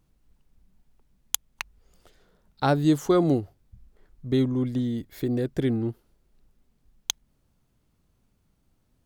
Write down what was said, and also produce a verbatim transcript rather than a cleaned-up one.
Aviefue mo be luli fenêtre nu.